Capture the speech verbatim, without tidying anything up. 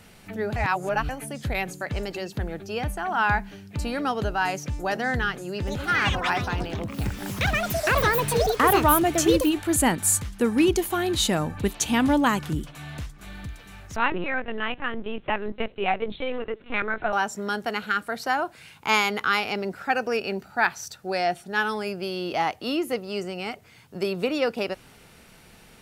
Through how wirelessly transfer images from your D S L R to your mobile device, whether or not you even have a Wi-Fi enabled camera. Adorama T V presents The Redefined Show with Tamara Lackey. So I'm here with a Nikon D seven fifty. I've been shooting with this camera for the last month and a half or so, and I am incredibly impressed with not only the uh, ease of using it, the video capability,